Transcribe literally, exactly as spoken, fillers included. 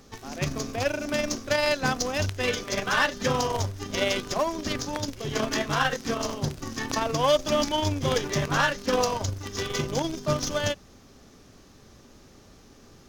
Para esconderme entre la muerte y me marcho, hecho un difunto yo me marcho, al otro mundo y me marcho, sin un consuelo.